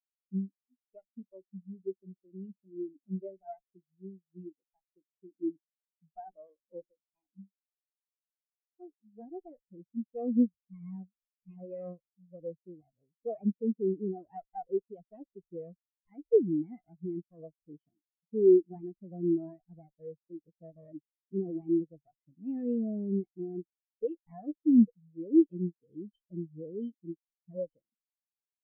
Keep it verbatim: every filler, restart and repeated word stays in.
get people to use this information and, and build our actually use these effective treatments better over time. So what about patients though who have higher literacy levels? So I'm thinking, you know, at, at A P S S this year, I actually met a handful of patients who wanted to learn more about their sleep disorder, and you know, one was a veterinarian, and they all seemed really engaged and really intelligent.